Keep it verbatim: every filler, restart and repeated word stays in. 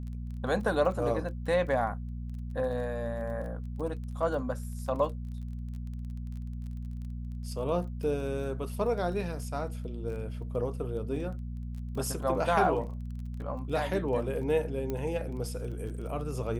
طب انت جربت قبل كده اه تتابع آه كرة قدم بس صالات؟ صالات، آه، بتفرج عليها ساعات في ال- في القنوات الرياضية، بس بس بتبقى بتبقى ممتعة قوي، حلوة. بتبقى لا، ممتعة حلوة، جدا. لأن لأن هي المس... ال- ال- الأرض صغيرة.